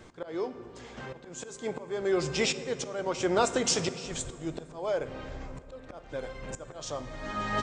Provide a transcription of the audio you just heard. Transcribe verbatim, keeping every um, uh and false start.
w kraju. O tym wszystkim powiemy już dziś wieczorem o osiemnastej trzydzieści w studiu T V R. Witold Kapler, zapraszam.